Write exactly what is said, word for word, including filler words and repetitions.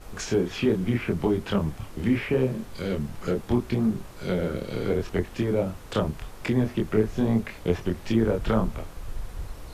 se svijet više boji Trumpa. Više e, Putin e, respektira Trumpa. Kineski predsjednik respektira Trumpa.